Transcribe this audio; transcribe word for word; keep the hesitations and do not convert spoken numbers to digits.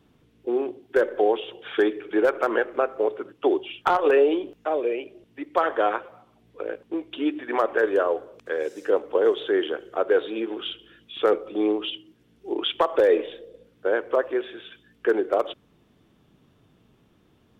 um depósito feito diretamente na conta de todos, além, além de pagar é, um kit de material é, de campanha, ou seja, adesivos, santinhos, os papéis, né, para que esses candidatos